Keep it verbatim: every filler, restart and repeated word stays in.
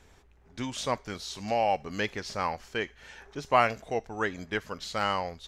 do something small but make it sound thick just by incorporating different sounds